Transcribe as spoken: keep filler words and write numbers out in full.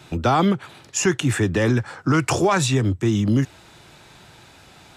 d'âme, ce qui fait d'elle le troisième pays musulman.